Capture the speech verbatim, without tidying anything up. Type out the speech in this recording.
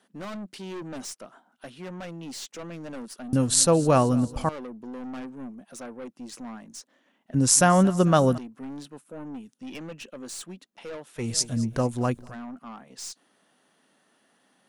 Non-P U Mesta. I hear my niece strumming the notes I know so well in the parlor below my room as I write these lines, and the sound of the melody brings before me the image of a sweet, pale face and dove-like brown eyes.